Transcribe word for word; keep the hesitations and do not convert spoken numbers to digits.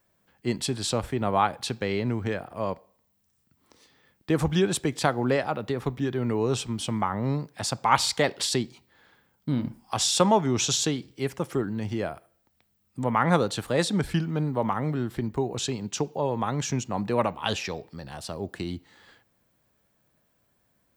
indtil det så finder vej tilbage nu her, og derfor bliver det spektakulært, og derfor bliver det jo noget, som, som mange altså bare skal se. Mm. Og så må vi jo så se efterfølgende her, hvor mange har været tilfredse med filmen, hvor mange vil finde på at se en to, og hvor mange synes, at det var da meget sjovt, men altså okay.